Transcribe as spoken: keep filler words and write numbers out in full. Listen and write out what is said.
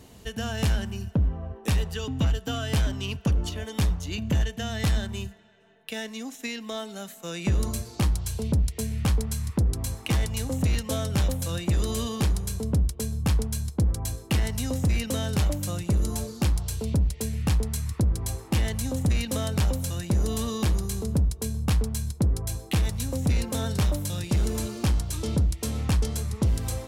दायानी ए जो परदायानी पुछण नू जी करदायानी Can you feel my love for you Can you feel my love for you Can you feel my love for you Can you feel my love for you Can you feel my love for you